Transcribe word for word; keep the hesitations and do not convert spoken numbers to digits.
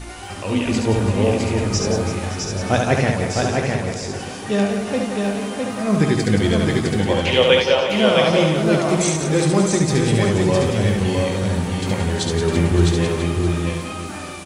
Oh yeah. He's working the I, I can't wait. I, I can't wait. Yeah, I, yeah, I don't think it's going to be that. I think it's going to be that. You don't think so? No, I mean, like, it's, there's one thing taking it love, and twenty years later, we were still